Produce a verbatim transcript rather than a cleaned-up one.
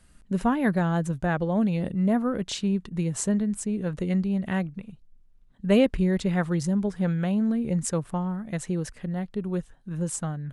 The fire gods of Babylonia never achieved the ascendancy of the Indian Agni. They appear to have resembled him mainly insofar as he was connected with the sun.